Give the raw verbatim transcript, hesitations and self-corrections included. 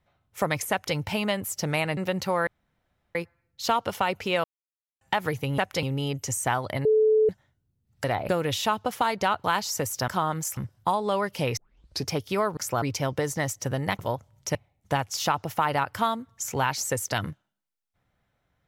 From accepting payments to manage inventory, Shopify P O, everything accepting you need to sell in today. Go to shopify.slash system.com, all lowercase, to take your retail business to the next level. That's shopify.com slash system.